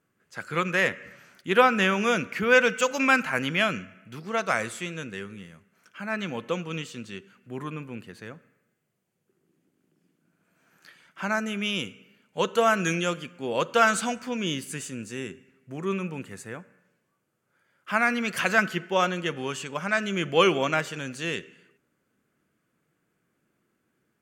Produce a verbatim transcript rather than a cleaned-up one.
자, 그런데 이러한 내용은 교회를 조금만 다니면 누구라도 알 수 있는 내용이에요. 하나님 어떤 분이신지 모르는 분 계세요? 하나님이 어떠한 능력 있고 어떠한 성품이 있으신지 모르는 분 계세요? 하나님이 가장 기뻐하는 게 무엇이고 하나님이 뭘 원하시는지